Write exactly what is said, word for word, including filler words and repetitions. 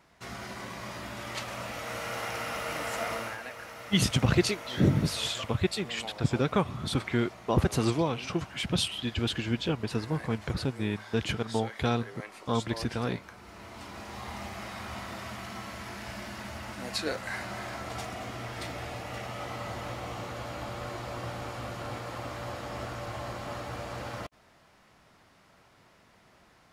Oui, c'est du marketing, c'est du marketing, je suis tout à fait d'accord. Sauf que, bah, en fait, ça se voit. Je trouve que, je sais pas si tu tu vois ce que je veux dire, mais ça se voit quand une personne est naturellement calme, humble, et cetera. Et That's it.